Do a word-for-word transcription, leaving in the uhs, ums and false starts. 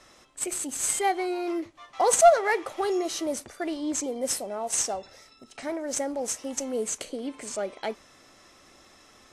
sixty-seven. Also, the red coin mission is pretty easy in this one also, which kind of resembles Hazing Maze Cave, because, like, I